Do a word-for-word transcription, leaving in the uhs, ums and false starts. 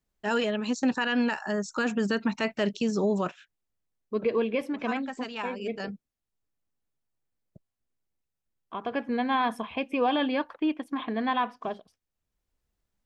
قوي. انا بحس ان فعلا لا، سكواش بالذات محتاج تركيز اوفر والج- والجسم كمان وحركة بيكون سريعة كويس جدا. جدا. اعتقد ان انا صحتي ولا لياقتي تسمح ان انا العب سكواش اصلا.